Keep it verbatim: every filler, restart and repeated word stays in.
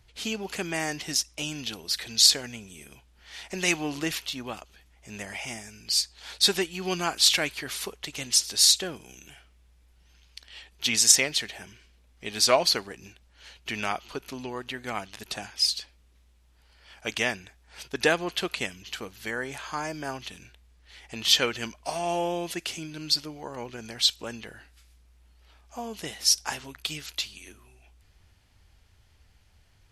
He will command his angels concerning you, and they will lift you up in their hands, so that you will not strike your foot against a stone." Jesus answered him, "It is also written, 'Do not put the Lord your God to the test.'" Again, the devil took him to a very high mountain, and showed him all the kingdoms of the world and their splendor. "All this I will give to you,